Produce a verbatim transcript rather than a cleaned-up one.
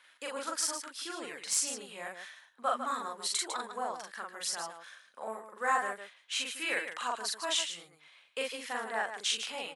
It would look so peculiar to see me here, but Mama was too unwell to come herself, or rather, she feared Papa's questioning if he found out that she came.